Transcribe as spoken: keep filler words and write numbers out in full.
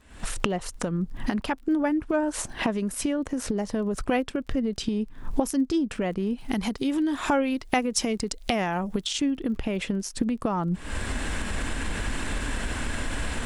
left them, and Captain Wentworth, having sealed his letter with great rapidity, was indeed ready, and had even a hurried, agitated air which shewed impatience to be gone.